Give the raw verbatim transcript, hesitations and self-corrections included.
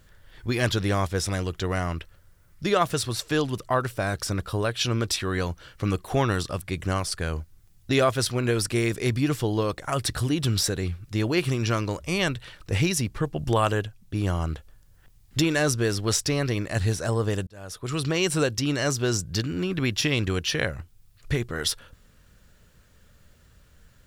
We entered the office and I looked around. The office was filled with artifacts and a collection of material from the corners of Gignosco. The office windows gave a beautiful look out to Collegium City, the Awakening Jungle, and the hazy purple-blotted beyond. Dean Esbiz was standing at his elevated desk, which was made so that Dean Esbiz didn't need to be chained to a chair. Papers,